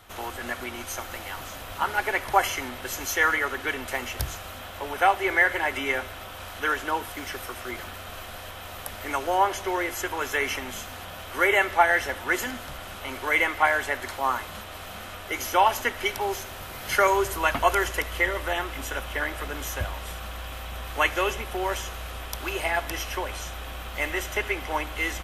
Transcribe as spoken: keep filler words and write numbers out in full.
and that we need something else. I'm not going to question the sincerity or the good intentions, but without the American idea, there is no future for freedom. In the long story of civilizations, great empires have risen and great empires have declined. Exhausted peoples chose to let others take care of them instead of caring for themselves. Like those before us, we have this choice, and this tipping point is